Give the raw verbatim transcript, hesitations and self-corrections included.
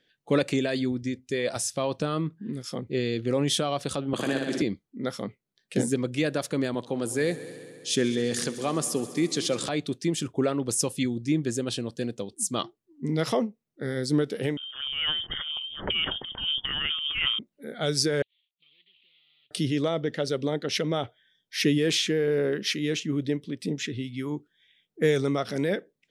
כל הקהילה היהודית אספה אותם, נכון. ולא נשאר אף אחד במחנה הפליטים. נכון. כן. זה מגיע דווקא מהמקום הזה, של חברה מסורתית, ששלחה איתותים של כולנו בסוף יהודים, וזה מה שנותן את העוצמה. נכון. זאת אומרת, הם... אז קהילה בקזבלנקה שמע, שיש, שיש יהודים פליטים שהגיעו למחנה,